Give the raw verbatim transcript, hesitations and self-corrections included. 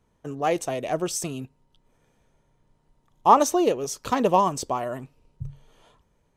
and lights I had ever seen. Honestly, it was kind of awe-inspiring.